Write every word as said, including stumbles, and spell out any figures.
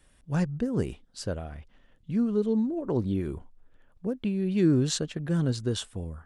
"Why, Billy," said I, "you little mortal, you! What do you use such a gun as this for?"